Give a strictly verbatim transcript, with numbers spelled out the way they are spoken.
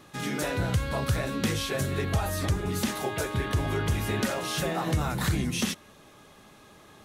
Humaine, t'entraînes, déchaînes les passions. Ici trop bête, les plombs veulent briser leur chaîne. Arnaque, crime,